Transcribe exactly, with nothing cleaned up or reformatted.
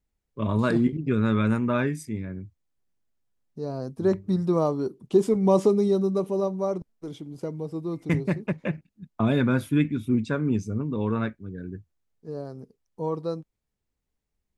Vallahi iyi gidiyorsun ha. Benden daha iyisin yani. Ya direkt bildim abi. Kesin masanın yanında falan vardır şimdi. Sen masada oturuyorsun. Aynen, ben sürekli su içen bir insanım da oradan aklıma geldi. Yani oradan